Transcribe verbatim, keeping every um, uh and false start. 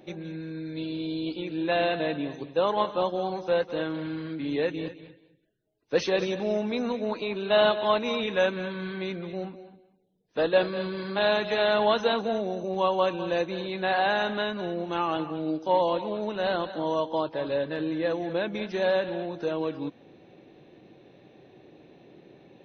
إني إلا من اغترف غرفة بيده فشربوا منه إلا قليلا منهم فلما جاوزه هو والذين آمنوا معه قالوا لا طاقة لنا اليوم بجالوت وجنوده